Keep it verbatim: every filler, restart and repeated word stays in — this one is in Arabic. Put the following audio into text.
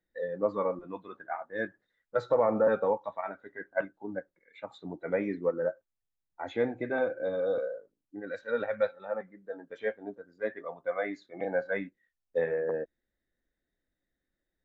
آه، نظرا لندره الاعداد. بس طبعا ده يتوقف على فكره هل كونك شخص متميز ولا لا. عشان كده آه، من الاسئله اللي احب اسالها لك جدا، انت شايف ان انت ازاي تبقى متميز في مهنه زي آه،